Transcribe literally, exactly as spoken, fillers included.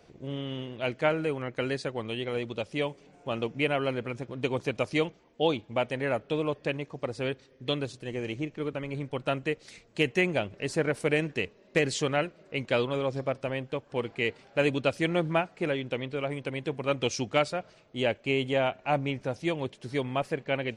un alcalde, una alcaldesa, cuando llega a la Diputación, cuando viene a hablar de plan de concertación, hoy va a tener a todos los técnicos para saber dónde se tiene que dirigir. Creo que también es importante que tengan ese referente personal en cada uno de los departamentos, porque la Diputación no es más que el ayuntamiento de los ayuntamientos, por tanto, su casa y aquella administración o institución más cercana que